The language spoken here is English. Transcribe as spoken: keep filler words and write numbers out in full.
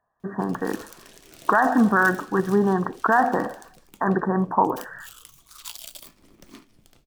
changes. Greifenberg was renamed Greiffes and became Polish.